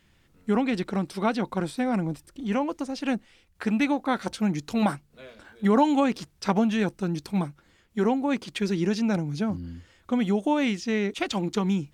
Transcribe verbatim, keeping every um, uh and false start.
이런 게 이제 그런 두 가지 역할을 수행하는 건데 이런 것도 사실은 근대 국가가 갖추는 유통망 네, 네. 이런 거에 기, 자본주의 어떤 유통망 이런 거에 기초해서 이루어진다는 거죠. 음. 그러면 요거의 이제 최정점이